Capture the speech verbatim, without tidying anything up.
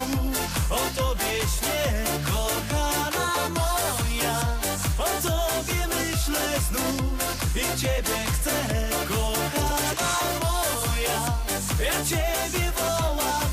o tobie śnię, kochana moja. O tobie myślę znów i ciebie chcę, kochana moja. Ja ciebie wołam.